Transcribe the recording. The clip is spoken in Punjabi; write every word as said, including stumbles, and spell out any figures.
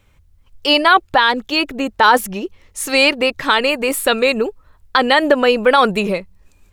ਇਨ੍ਹਾਂ ਪੇਨਕੇਕ ਦੀ ਤਾਜ਼ਗੀ ਸਵੇਰ ਦੇ ਖਾਣੇ ਦੇ ਸਮੇਂ ਨੂੰ ਅਨੰਦਮਈ ਬਣਾਉਂਦੀ ਹੈ।